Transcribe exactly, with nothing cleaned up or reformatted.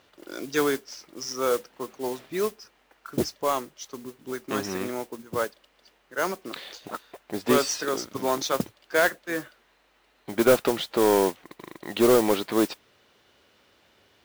делает за такой close build к виспам, чтобы блейдмастер mm-hmm. не мог убивать. Грамотно. Здесь отстроился под ландшафт карты. Беда в том, что герой может выйти